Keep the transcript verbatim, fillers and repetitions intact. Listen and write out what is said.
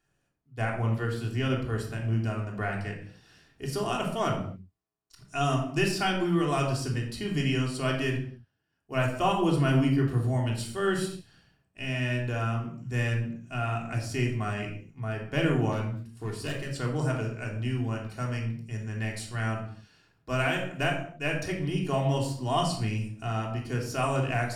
that one versus the other person that moved on in the bracket. It's a lot of fun. Um, this time we were allowed to submit two videos, so I did what I thought was my weaker performance first, and um, then uh, I saved my my better one for second, so I will have a, a new one coming in the next round. But I that that technique almost lost me uh, because Salad actually